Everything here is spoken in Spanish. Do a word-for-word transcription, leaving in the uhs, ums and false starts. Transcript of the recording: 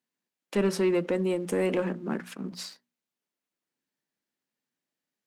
pero soy dependiente de los smartphones.